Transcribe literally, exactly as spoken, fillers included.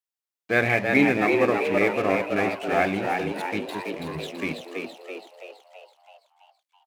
There had been a number of labor organized rallies and speeches in the streets.